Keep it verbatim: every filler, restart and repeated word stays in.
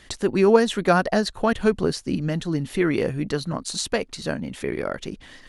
that we always regard as quite hopeless the mental inferior who does not suspect his own inferiority,